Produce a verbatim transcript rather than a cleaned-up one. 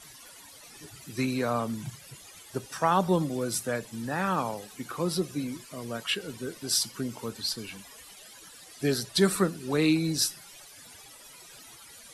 the um, the problem was that now, because of the election, the, the Supreme Court decision, there's different ways